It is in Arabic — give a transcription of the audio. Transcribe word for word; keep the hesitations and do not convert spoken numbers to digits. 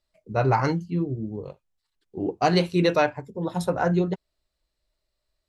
ده اللي عندي و... وقال لي احكي لي. طيب حكيت له اللي حصل، قال يقول لي